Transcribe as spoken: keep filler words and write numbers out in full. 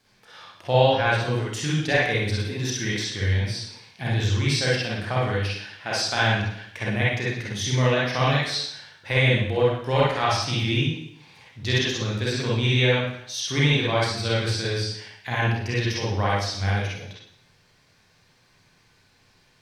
Paul has over two decades of industry experience, and his research and coverage has spanned connected consumer electronics, pay and broadcast T V, digital and physical media, streaming device and services, and digital rights management.